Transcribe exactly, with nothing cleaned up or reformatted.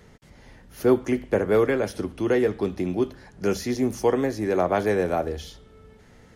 Feu clic per veure l'estructura i el contingut dels sis informes i de la base de dades.